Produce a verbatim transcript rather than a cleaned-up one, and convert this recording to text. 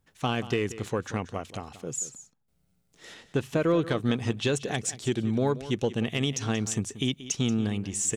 five days before Trump left office. The federal government had just executed more people than any time since eighteen ninety-six.